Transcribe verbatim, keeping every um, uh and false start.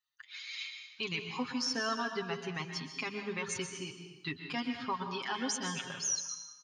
Il est professeur de mathématiques à l'Université de Californie à Los Angeles.